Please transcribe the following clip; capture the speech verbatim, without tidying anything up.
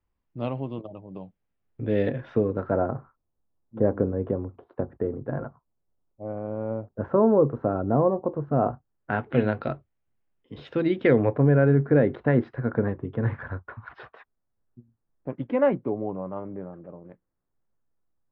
なるほど、なるほど。で、そう、だから、ケアうん。君の意見も聞きたくて、みたいな。へえ。だそう思うとさ、なおのことさ、あ、やっぱりなんか、人に意見を求められるくらい期待値高くないといけないかなと思っちゃって。いけないと思うのはなんでなんだろうね。